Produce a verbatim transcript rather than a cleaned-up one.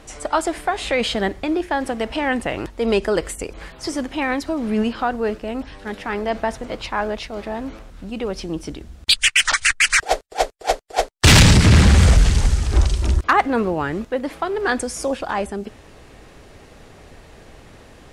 So out of frustration and in defense of their parenting, they make a lick stick. So to the parents who are really hardworking and are trying their best with their child or children, you do what you need to do. At number one, with the fundamental social item